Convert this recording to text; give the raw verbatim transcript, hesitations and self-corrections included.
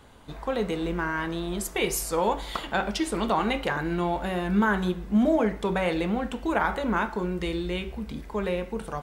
piccole delle mani. Spesso eh, ci sono donne che hanno eh, mani molto belle, molto curate, ma con delle cuticole purtroppo